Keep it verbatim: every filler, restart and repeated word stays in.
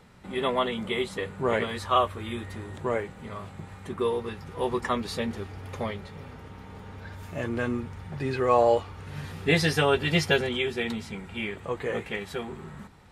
you don't want to engage that. Right. You know, it's hard for you to, right. you know, to go over, overcome the center point. And then these are all. This is all. This doesn't use anything here. Okay. Okay. So